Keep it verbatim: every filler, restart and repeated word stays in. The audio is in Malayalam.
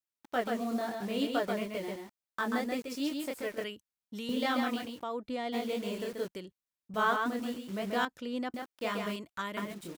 പതിമൂന്ന് മെയ് പതിനെട്ടിന് അന്നത്തെ ചീഫ് സെക്രട്ടറി ലീലാമണി പൗട്യാലിന്റെ നേതൃത്വത്തിൽ ബാഗ്മതി മെഗാ ക്ലീനപ്പ് ക്യാമ്പയിൻ ആരംഭിച്ചു.